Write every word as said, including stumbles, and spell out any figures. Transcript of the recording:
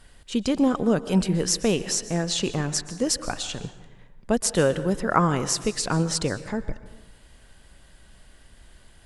She did not look into his face as she asked this question, but stood with her eyes fixed on the stair carpet.